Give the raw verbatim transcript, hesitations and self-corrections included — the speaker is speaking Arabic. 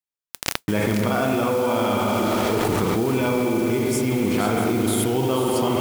لكن بقى اللي هو كوكاكولا وبيبسي ومش عارف ايه بالصودا وصن